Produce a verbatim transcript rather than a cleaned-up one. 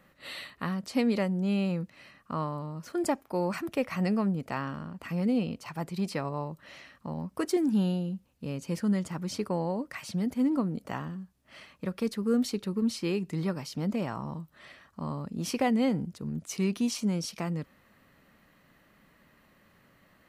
아, 최미라님, 어, 손잡고 함께 가는 겁니다. 당연히 잡아드리죠. 어, 꾸준히, 예, 제 손을 잡으시고 가시면 되는 겁니다. 이렇게 조금씩 조금씩 늘려가시면 돼요. 어, 이 시간은 좀 즐기시는 시간으로